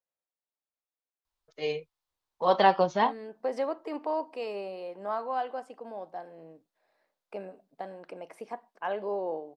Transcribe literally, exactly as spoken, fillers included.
Sí. ¿Otra cosa? Mm, pues llevo tiempo que no hago algo así como tan que m tan que me exija algo